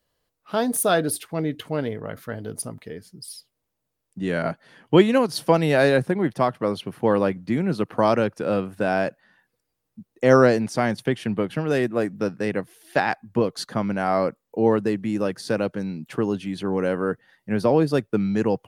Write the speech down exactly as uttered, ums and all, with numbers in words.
hindsight is twenty twenty, my friend, in some cases. Yeah. Well, you know, it's funny. I, I think we've talked about this before. Like Dune is a product of that era in science fiction books. Remember they like the, they'd have fat books coming out, or they'd be like set up in trilogies or whatever. And it was always like the middle